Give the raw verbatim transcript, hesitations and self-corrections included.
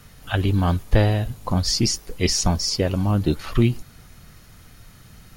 Alimentaire consiste essentiellement de fruits.